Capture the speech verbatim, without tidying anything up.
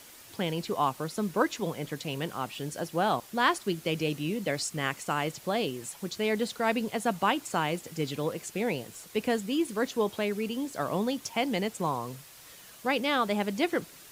planning to offer some virtual entertainment options as well. Last week, they debuted their snack-sized plays, which they are describing as a bite-sized digital experience, because these virtual play readings are only ten minutes long. Right now, they have a different